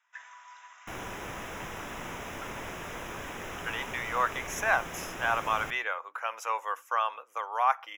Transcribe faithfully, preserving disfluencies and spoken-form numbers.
In New York, except Adam Ottavino, who comes over from the Rocky